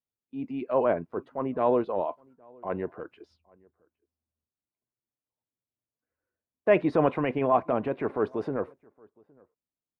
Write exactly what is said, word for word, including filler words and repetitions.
E D O N, for twenty dollars off on your purchase. Thank you so much for making Locked On Jets your first listen or